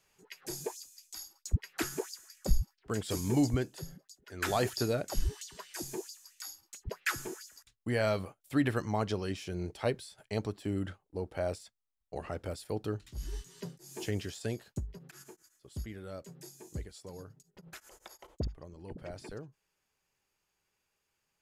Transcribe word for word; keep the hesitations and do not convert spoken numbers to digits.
Bring some movement and life to that. We have three different modulation types: amplitude, low pass, or high pass filter. Change your sync. So speed it up, make it slower. Put on the low pass there.